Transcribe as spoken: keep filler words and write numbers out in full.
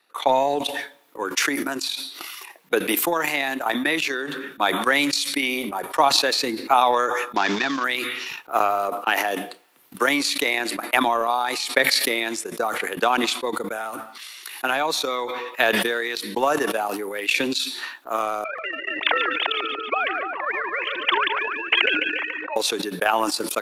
called, or treatments. But beforehand, I measured my brain speed, my processing power, my memory. Uh, I had brain scans, my M R I, SPECT scans that Doctor Hedani spoke about. And I also had various blood evaluations. Uh, also did balance and